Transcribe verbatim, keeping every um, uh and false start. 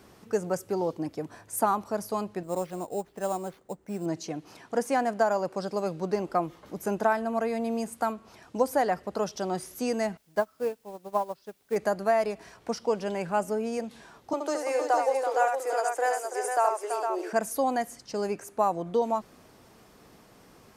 З безпілотників. Сам Херсон під ворожими обстрілами з опівночі. Росіяни вдарили по житлових будинках у центральному районі міста. В оселях потрощено стіни, дахи, повибивало шибки та двері, пошкоджений газогін. Контузію та гостру реакцію на стрес дістав літній херсонець. Чоловік спав удома.